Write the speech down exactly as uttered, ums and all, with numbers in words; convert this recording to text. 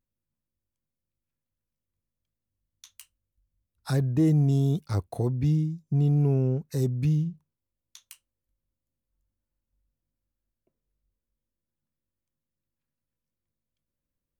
Adé ni àkọ́bí nínú ẹbí.